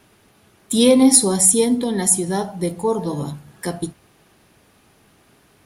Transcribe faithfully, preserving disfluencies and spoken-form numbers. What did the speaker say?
Tiene su asiento en la ciudad de Córdoba, capital.